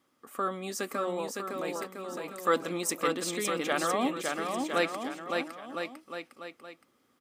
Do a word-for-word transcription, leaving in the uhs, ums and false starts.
for musical, for musical, like, musical, like for the music industry in general, in general, like, like, like, like, like, like.